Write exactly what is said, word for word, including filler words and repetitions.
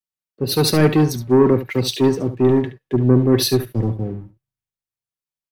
The society's board of trustees appealed to membership for a home.